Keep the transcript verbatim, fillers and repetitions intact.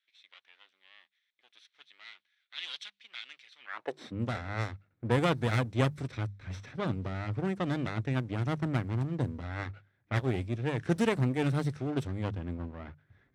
씨가 대사 중에 이것도 스포지만 아니 어차피 나는 계속 나한테 진다. 내가 내, 아, 네 앞으로 다, 다시 찾아온다. 그러니까 넌 나한테 그냥 미안하단 말만 하면 된다. 라고 얘기를 해. 그들의 관계는 사실 그걸로 정의가 되는 건 거야.